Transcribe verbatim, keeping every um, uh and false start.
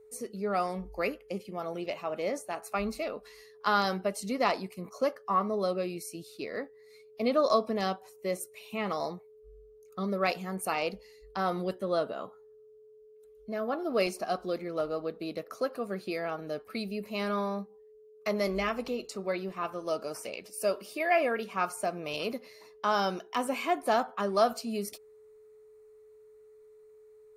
your own, great. If you want to leave it how it is, that's fine too. Um, but to do that, you can click on the logo you see here, and it'll open up this panel on the right-hand side um, with the logo. Now, one of the ways to upload your logo would be to click over here on the preview panel and then navigate to where you have the logo saved. So here I already have some made. Um, as a heads up, I love to use